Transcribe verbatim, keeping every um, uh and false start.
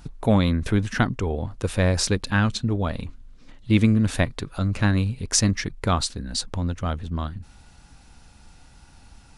Going through the trapdoor, the fare slipped out and away, leaving an effect of uncanny, eccentric ghastliness upon the driver's mind.